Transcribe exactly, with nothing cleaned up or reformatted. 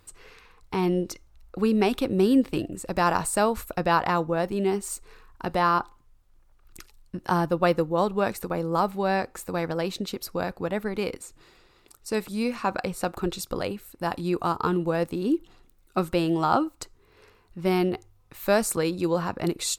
And we make it mean things about ourselves, about our worthiness, about uh, the way the world works, the way love works, the way relationships work, whatever it is. So if you have a subconscious belief that you are unworthy of being loved, then firstly, you will have an ex-